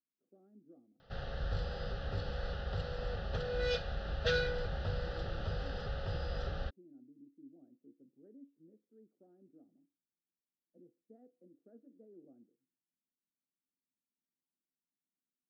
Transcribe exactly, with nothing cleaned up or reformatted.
crime drama. On B B C One, so it's a British mystery crime drama. It is set in present-day London.